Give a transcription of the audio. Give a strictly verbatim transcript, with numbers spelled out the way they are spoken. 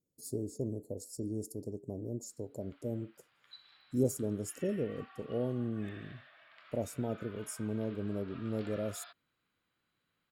все еще, мне кажется, есть вот этот момент, что контент, если он выстреливает, то он просматривается много-много много раз